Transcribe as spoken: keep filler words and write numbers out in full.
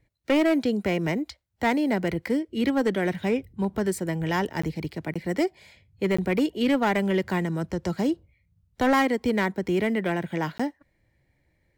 Parenting payment தனிநபருக்கு இருபது டாலர்கள் முப்பது சதங்களால் அதிகரிக்கப்படுகிறது. இதன்படி இரு வாரங்களுக்கான மொத்த தொகை தொள்ளாயிரத்தி நாற்பத்தி இரண்டு டாலர்களாக